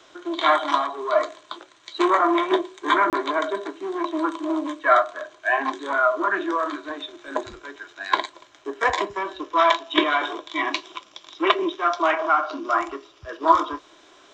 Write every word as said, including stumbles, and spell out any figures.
fifteen thousand miles away. See what I mean? Remember, you have just a few weeks in which to move each outfit. And uh, where does your organization fit into the picture, Stan? The fifty fifth supplies the G Is with tents, sleeping stuff like cots and blankets, as well as a